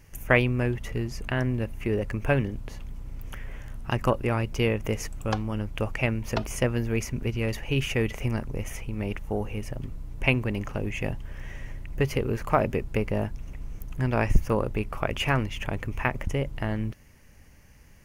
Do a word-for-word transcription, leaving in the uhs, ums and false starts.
frame motors and a few of their components. I got the idea of this from one of Doc M seventy-seven's recent videos where he showed a thing like this he made for his um, penguin enclosure, but it was quite a bit bigger and I thought it'd be quite a challenge to try and compact it, and